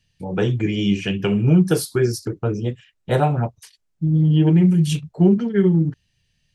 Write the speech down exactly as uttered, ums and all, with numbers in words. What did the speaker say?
da igreja, então muitas coisas que eu fazia era lá. E eu lembro de quando eu